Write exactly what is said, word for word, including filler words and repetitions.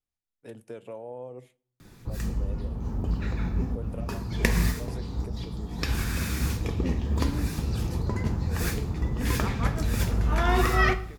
El terror, la comedia o el drama. No sé qué prefieres.